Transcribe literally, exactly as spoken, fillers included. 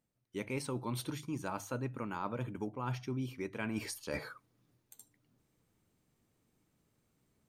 Jaké jsou konstrukční zásady pro návrh dvouplášťových větraných střech?